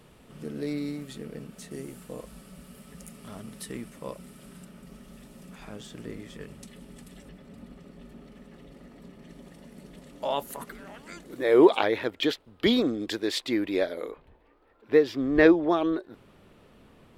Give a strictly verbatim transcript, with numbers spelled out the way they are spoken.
The leaves are in teapot, and the teapot has the leaves in. Oh, fuck. No, I have just been to the studio. There's no one...